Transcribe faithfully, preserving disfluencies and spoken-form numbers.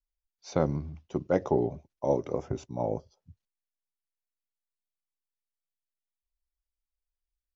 some tobacco out of his mouth.